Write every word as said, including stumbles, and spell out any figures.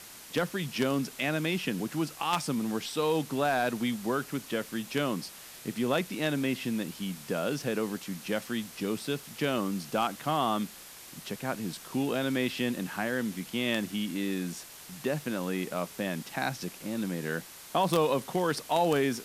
Jeffrey Jones Animation, which was awesome, and we're so glad we worked with Jeffrey Jones. If you like the animation that he does, head over to jeffrey joseph jones dot com and check out his cool animation and hire him if you can. He is definitely a fantastic animator. Also, of course, always